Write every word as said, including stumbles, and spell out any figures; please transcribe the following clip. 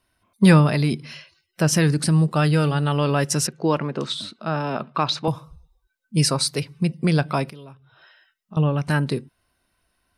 Joo, eli tässä selvityksen mukaan joillain aloilla itse asiassa kuormitus ää, kasvoi isosti. Millä kaikilla aloilla tämän tyyppi?